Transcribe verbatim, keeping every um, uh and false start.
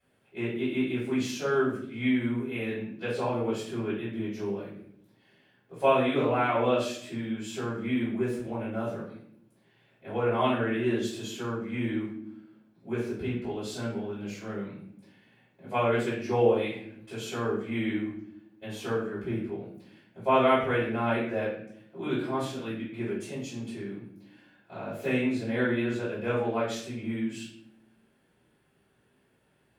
If we served you and that's all there was to it, it'd be a joy. But Father, you allow us to serve you with one another. And what an honor it is to serve you with the people assembled in this room. And Father, it's a joy to serve you and serve your people. And Father, I pray tonight that we would constantly give attention to uh, things and areas that the devil likes to use